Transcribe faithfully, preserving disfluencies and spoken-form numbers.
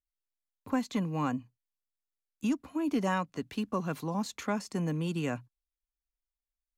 Question one. You pointed out that people have lost trust in the media.